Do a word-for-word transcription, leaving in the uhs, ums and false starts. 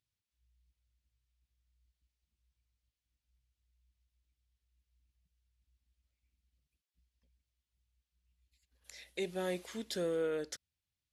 Eh ben écoute, euh,